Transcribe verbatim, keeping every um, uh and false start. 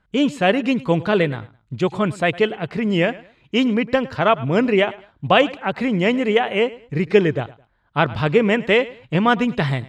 ᱤᱧ ᱥᱟᱹᱨᱤᱜᱤᱧ ᱠᱚᱝᱠᱟ ᱞᱮᱱᱟ ᱡᱚᱠᱷᱚᱱ ᱥᱟᱭᱠᱮᱞ ᱟᱹᱠᱷᱨᱤᱧᱤᱭᱟᱹ ᱤᱧ ᱢᱤᱫᱴᱟᱝ ᱠᱷᱟᱨᱟᱯ ᱢᱟᱹᱱ ᱨᱮᱭᱟᱜ ᱵᱟᱭᱤᱠ ᱟᱹᱠᱷᱨᱤᱧᱟᱹᱧ ᱨᱮᱭᱟᱜ ᱮ ᱨᱤᱠᱟᱹ ᱞᱮᱫᱟ ᱟᱨ ᱵᱷᱟᱜᱮ ᱢᱮᱱᱛᱮ ᱮᱢᱟᱫᱤᱧ ᱛᱟᱦᱮᱸᱫ ᱾